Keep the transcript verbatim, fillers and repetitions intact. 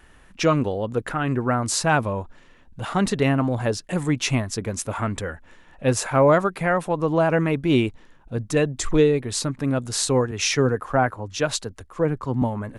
jungle of the kind around Tsavo, the hunted animal has every chance against the hunter, as however careful the latter may be, a dead twig or something of the sort is sure to crackle just at the critical moment